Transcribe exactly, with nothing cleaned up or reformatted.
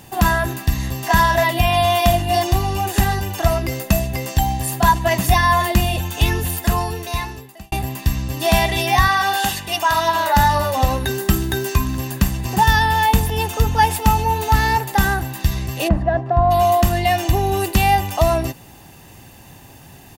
Изготовлен будет он.